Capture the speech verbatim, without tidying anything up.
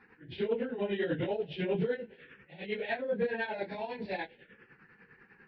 Your children, one of your adult children? Have you ever been out of contact